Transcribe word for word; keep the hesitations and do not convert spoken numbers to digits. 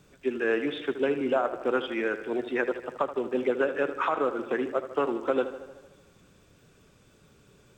يوسف بلايلي لاعب الترجي التونسي هدف التقدم بالجزائر حرر الفريق اكثر وخلت